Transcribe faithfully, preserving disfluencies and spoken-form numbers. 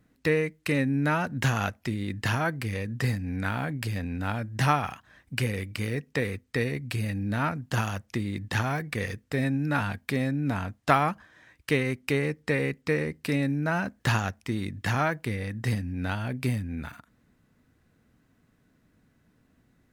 te kena dha ti dha ge dhinna ghinna dha ge ge te te ghinna dha ti dha ge tinna kinna ta ke ke te te kinna dha ti dha ge dhinna ghinna.